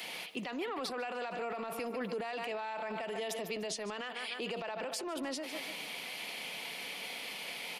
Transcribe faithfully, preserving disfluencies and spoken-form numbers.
Y también vamos a hablar de la programación cultural que va a arrancar ya este fin de semana y que para próximos meses